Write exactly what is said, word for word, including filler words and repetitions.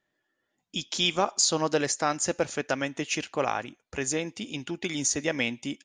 I kiva sono delle stanze perfettamente circolari, presenti in tutti gli insediamenti